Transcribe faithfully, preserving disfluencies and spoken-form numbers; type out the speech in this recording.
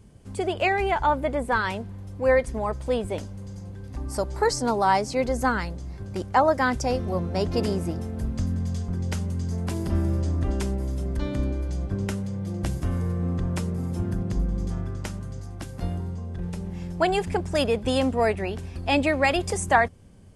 to the area of the design where it's more pleasing. So personalize your design. The Elegante will make it easy. When you've completed the embroidery and you're ready to start